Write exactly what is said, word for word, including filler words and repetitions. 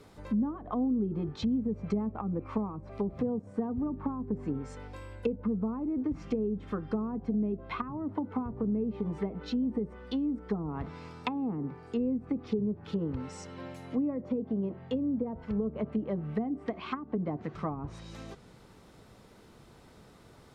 Not only did Jesus' death on the cross fulfill several prophecies, it provided the stage for God to make powerful proclamations that Jesus is God and is the King of Kings. We are taking an in-depth look at the events that happened at the cross